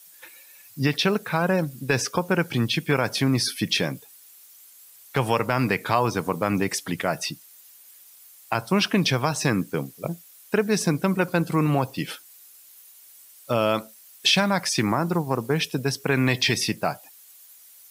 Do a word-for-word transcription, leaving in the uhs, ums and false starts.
e cel care descoperă principiul rațiunii suficiente. Că vorbeam de cauze, vorbeam de explicații. Atunci când ceva se întâmplă, trebuie să se întâmple pentru un motiv. Uh, și Anaximandru vorbește despre necesitate.